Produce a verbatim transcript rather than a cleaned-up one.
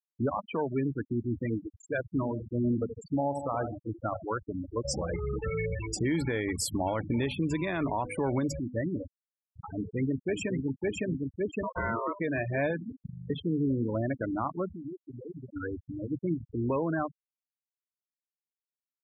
The offshore winds are keeping things exceptionally clean, but the small size is just not working, it looks like. Tuesday, smaller conditions again, offshore winds continue. I'm thinking fishing, and fishing, and fishing. Looking ahead, fishing in the Atlantic are not looking good for today's generation. Everything's blowing out